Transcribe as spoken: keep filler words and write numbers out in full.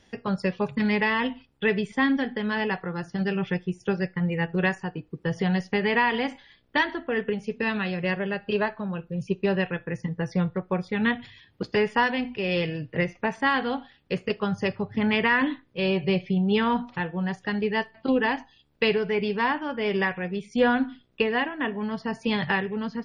el Consejo General, revisando el tema de la aprobación de los registros de candidaturas a diputaciones federales, tanto por el principio de mayoría relativa como el principio de representación proporcional. Ustedes saben que el tres pasado, este Consejo General eh, definió algunas candidaturas, pero derivado de la revisión quedaron algunos, algunos